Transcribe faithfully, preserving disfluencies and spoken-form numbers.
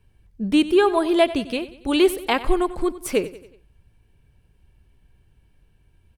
দ্বিতীয় মহিলাটিকে পুলিশ এখনও খুঁজছে।